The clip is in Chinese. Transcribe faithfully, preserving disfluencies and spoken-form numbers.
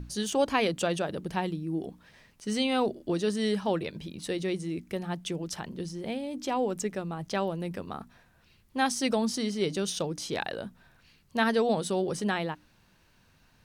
只是说他也拽拽的不太理我，只是因为我就是厚脸皮，所以就一直跟他纠缠，就是哎、欸、教我这个嘛，教我那个嘛。那试工试一试也就熟起来了。那他就问我说我是哪里来，